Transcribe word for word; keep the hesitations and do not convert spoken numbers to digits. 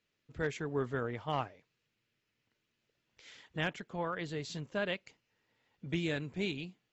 pressure were very high. Natracor is a synthetic B N P